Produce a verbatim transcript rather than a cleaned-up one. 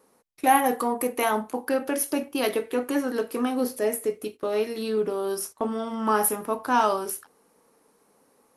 Claro, como que te da un poco de perspectiva. Yo creo que eso es lo que me gusta de este tipo de libros, como más enfocados